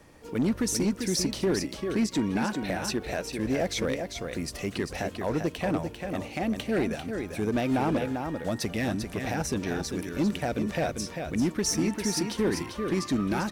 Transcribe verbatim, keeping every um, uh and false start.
When you proceed through security, please do not pass your pet through the X-ray. Please take your pet out of the kennel and hand carry them through the magnometer. Once again, for passengers with in-cabin pets, when you proceed through security, please do not